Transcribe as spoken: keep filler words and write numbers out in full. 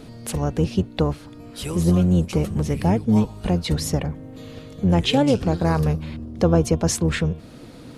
золотых хитов, знаменитые музыкальные продюсеры. В начале программы давайте послушаем